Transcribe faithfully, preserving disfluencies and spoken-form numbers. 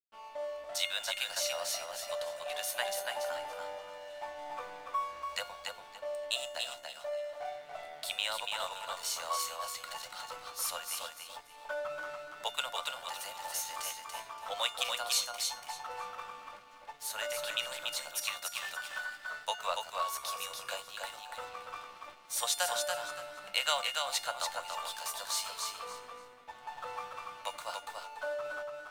自分だけが幸せをことを許せないじゃないか。でもでもでもいいんだよだよ。君は僕の僕ので幸せをしてくれてばそれでいい。僕の僕のこと全部捨てて思いっきり楽しんでそれで君の意味が尽きるとき僕は僕は君を迎えに行くよ。そしたら笑顔笑顔しかった思いを聞かせてほしい。僕は僕は